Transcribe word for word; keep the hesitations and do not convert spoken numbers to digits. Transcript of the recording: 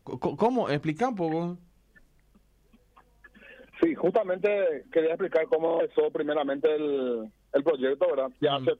¿Cómo? Explica un poco. Sí, justamente quería explicar cómo empezó primeramente el, el proyecto, ¿verdad? Ya mm. hace